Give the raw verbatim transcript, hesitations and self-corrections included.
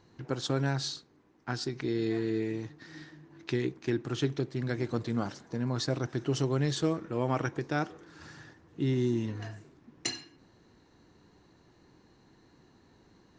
de personas hace que, que, que el proyecto tenga que continuar. Tenemos que ser respetuosos con eso, lo vamos a respetar y...